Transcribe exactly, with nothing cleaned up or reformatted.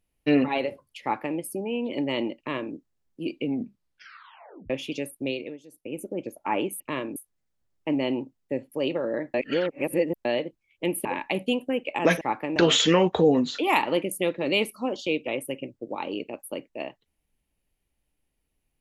mm. by the truck, I'm assuming. And then um, you, in, so she just made, it was just basically just ice. Um, and then the flavor, like, I guess it's good. And so I think like as like a truck, I'm those snow cones. Yeah, like a snow cone. They just call it shaved ice, like in Hawaii. That's like the